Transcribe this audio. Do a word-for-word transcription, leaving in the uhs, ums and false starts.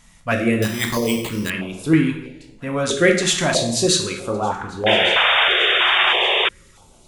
By the end of April eighteen ninety-three, there was great distress in Sicily for lack of water.